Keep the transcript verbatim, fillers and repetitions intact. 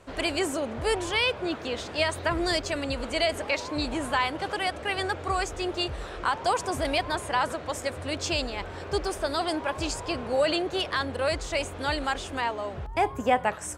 Привезут бюджетники ж. И основное, чем они выделяются, конечно, не дизайн, который откровенно простенький, а то, что заметно сразу после включения. Тут установлен практически голенький Android шесть ноль Marshmallow. Это я так